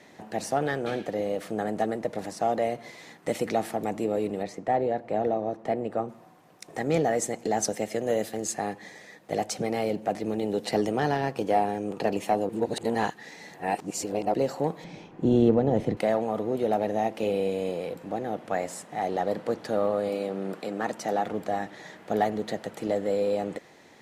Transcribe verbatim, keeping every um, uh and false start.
Personas, ¿no? Entre fundamentalmente profesores de ciclos formativos y universitarios, arqueólogos, técnicos. También la, de, la Asociación de Defensa de la Chimenea y el Patrimonio Industrial de Málaga, que ya han realizado una disiplejo. Y bueno, decir que es un orgullo, la verdad, que bueno, pues el haber puesto en, en marcha la ruta por las industrias textiles de Antequera